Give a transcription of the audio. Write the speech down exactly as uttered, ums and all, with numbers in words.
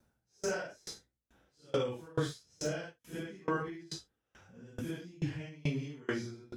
sets. So first set, fifty burpees, and then fifty hanging knee raises